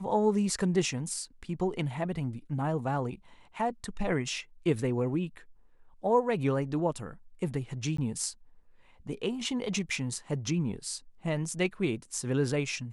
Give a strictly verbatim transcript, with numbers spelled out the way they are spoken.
Of all these conditions, people inhabiting the Nile Valley had to perish if they were weak, or regulate the water if they had genius. The ancient Egyptians had genius, hence they created civilization.